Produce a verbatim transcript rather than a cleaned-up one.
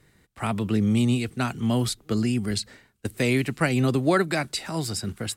probably many, if not most believers, the failure to pray. You know, the Word of God tells us in First